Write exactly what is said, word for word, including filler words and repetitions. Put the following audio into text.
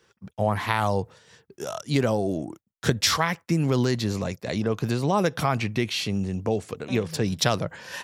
on how, uh, you know, contracting religions like that, you know, because there's a lot of contradictions in both of them, you know, to each other.